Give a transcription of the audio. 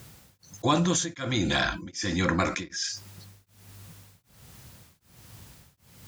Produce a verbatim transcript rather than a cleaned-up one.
¿Cuándo se camina, mi señor marqués?